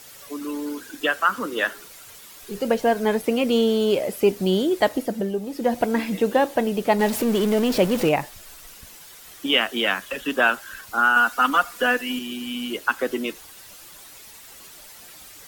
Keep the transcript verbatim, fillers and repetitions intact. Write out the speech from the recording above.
dua puluh tiga tahun ya. Itu bachelor nursingnya di Sydney, tapi sebelumnya sudah pernah juga pendidikan nursing di Indonesia gitu ya? Iya, iya. Saya sudah uh, tamat dari Akademi